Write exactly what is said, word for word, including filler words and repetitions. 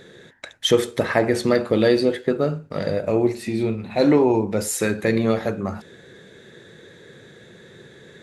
شفت حاجة اسمها ايكولايزر كده، آه، أول سيزون حلو بس تاني واحد ما